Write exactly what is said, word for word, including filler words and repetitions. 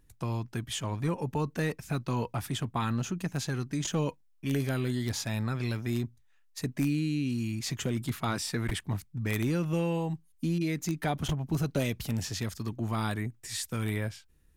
το, το επεισόδιο, οπότε θα το αφήσω πάνω σου και θα σε ρωτήσω λίγα λόγια για σένα, δηλαδή σε τι σεξουαλική φάση σε βρίσκουμε αυτή την περίοδο ή έτσι κάπως από πού θα το έπιανες εσύ αυτό το κουβάρι της ιστορίας.